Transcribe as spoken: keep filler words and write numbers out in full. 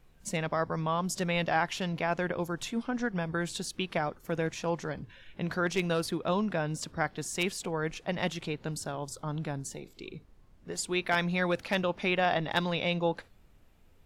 Santa Barbara Moms Demand Action gathered over two hundred members to speak out for their children, encouraging those who own guns to practice safe storage and educate themselves on gun safety. This week I'm here with Kendall Peta and Emily Engel.